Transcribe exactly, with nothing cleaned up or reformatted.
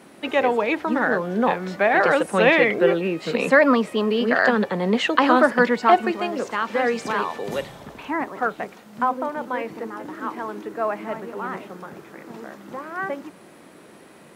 Get away from you her. Will not Embarrassing. Be disappointed, believe me. She certainly seemed eager. We've done an initial pass. I overheard her talking everything to staff very straightforward. Well. Apparently. Perfect. I'll phone up my assistant and tell him to go ahead with the initial money transfer. Thank you.